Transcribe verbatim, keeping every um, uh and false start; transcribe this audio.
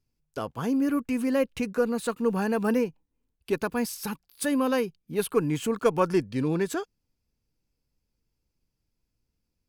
तपाईँ मेरो टिभीलाई ठिक गर्न सक्नुभएन भने के तपाईँ साँच्चै मलाई यसको निःशुल्क बदली दिनुहुनेछ?